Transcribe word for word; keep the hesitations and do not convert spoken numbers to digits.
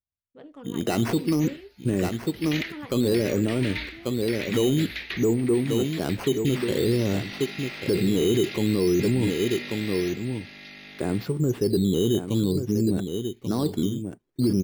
Vẫn còn lại cảm xúc nó nè, cảm xúc nó có nghĩa là em nói nè, có nghĩa là đúng đúng đúng đúng cảm xúc nó sẽ định nghĩa được con người, đúng không? Nghĩa được con người đúng không? Cảm xúc nó sẽ định nghĩa được con người, nhưng mà nó chỉ dừng